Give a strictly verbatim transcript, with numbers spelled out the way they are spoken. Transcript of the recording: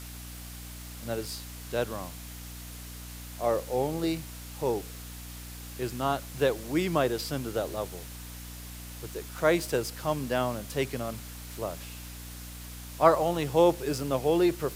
And that is dead wrong. Our only hope is not that we might ascend to that level, but that Christ has come down and taken on flesh. Our only hope is in the holy,